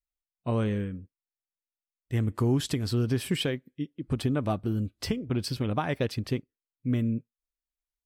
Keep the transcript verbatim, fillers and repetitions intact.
Og øh, det her med ghosting og så videre, det synes jeg ikke på Tinder var blevet en ting på det tidspunkt, eller var ikke rigtig en ting. Men